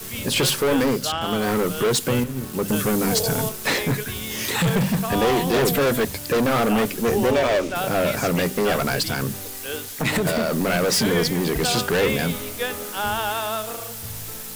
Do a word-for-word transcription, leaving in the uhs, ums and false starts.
It's just four mates coming out of Brisbane looking for a nice time. And they, it's perfect. They know how to make, they, they know how, how to make me have a nice time. Uh, when I listen to this music, it's just great, man.